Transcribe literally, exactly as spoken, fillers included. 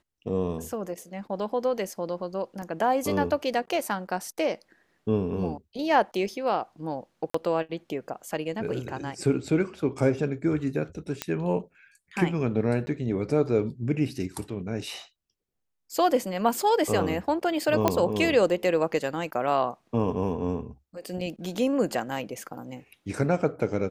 うん。そうですね。ほどほどです、ほどほど。なんか大事なうん。時だけ参加して、うんうん。もういいやっていう日はもうお断りっていうか、さりげなく行かない。でそれ、それこそ会社の行事であったとしても、気はい。分が乗らないときにわざわざ無理していくこともないし。そうですね。まあそうですよね。うん。本当にそれこそおうんうん。給料出てるわけじゃないから、うんうんうん。別に義務じゃないですからね。行かなかったから